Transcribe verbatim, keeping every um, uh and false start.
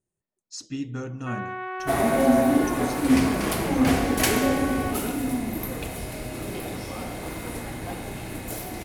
Speedbird nine, two hundred.